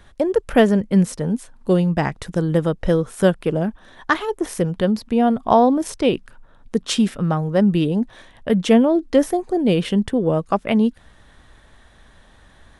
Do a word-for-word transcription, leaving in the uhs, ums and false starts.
In the present instance, going back to the liver pill circular, I had the symptoms beyond all mistake, the chief among them being a general disinclination to work of any